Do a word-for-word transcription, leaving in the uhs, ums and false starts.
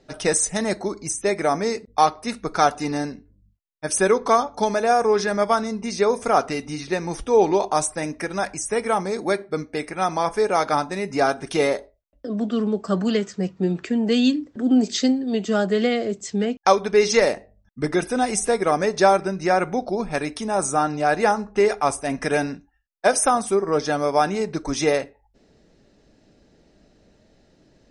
kes hene ku Instagram'ı aktif bikartînin. Efseroka komeleya rojnamevanên Dîcle û Firatê Dîcle Muftoğlu aslenkirina Instagram'ı wek binpêkirina mafê ragihandinê diyar dike. Bu durumu kabul etmek mümkün değil. Bunun için mücadele etmek. Ew dibêje bi girtina Instagram'ê cardin diyar bû ku herêkîna zanyariyan tê aslenkirin. Ev sansûr rojnamevaniyê dikuje.